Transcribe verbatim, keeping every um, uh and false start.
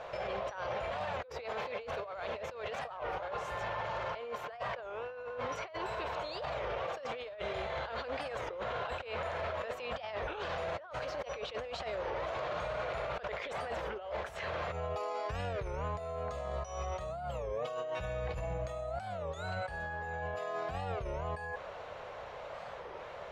anytime. So we have a few days to walk around here, so we'll just go out first. And it's like um, ten fifty, so it's really early. I'm hungry also. Okay, we'll see you there. There's a lot of Christmas decorations, let me show you. For the Christmas vlogs.